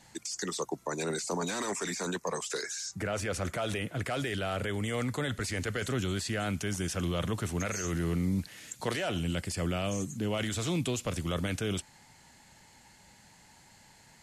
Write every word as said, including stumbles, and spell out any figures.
que nos acompañan en esta mañana. Un feliz año para ustedes. Gracias, alcalde. Alcalde, la reunión con el presidente Petro, yo decía antes de saludarlo que fue una reunión cordial en la que se ha hablado de varios asuntos, particularmente de los